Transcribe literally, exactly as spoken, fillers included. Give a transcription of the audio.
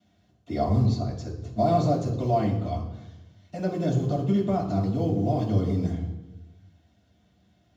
Ja ansaitset, vai ansaitsetko lainkaan? Entä miten suhtaudut ylipäätään joululahjoihin?